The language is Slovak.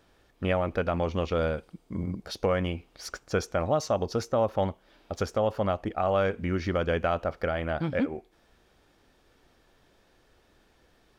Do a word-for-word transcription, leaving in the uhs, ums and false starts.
Nie len teda možno, že v spojení cez ten hlas alebo cez telefón a cez telefonáty, ale využívať aj dáta v krajinách mm-hmm. EÚ.